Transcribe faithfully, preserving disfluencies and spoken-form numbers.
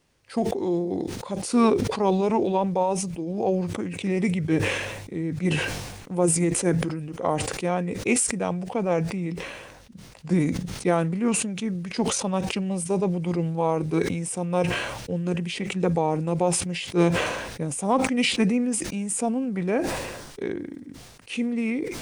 çok e, katı kuralları olan bazı Doğu Avrupa ülkeleri gibi e, bir vaziyete büründük artık. Yani eskiden bu kadar değil. Yani biliyorsun ki birçok sanatçımızda da bu durum vardı. İnsanlar onları bir şekilde bağrına basmıştı. Yani sanat güneşi dediğimiz insanın bile e, kimliği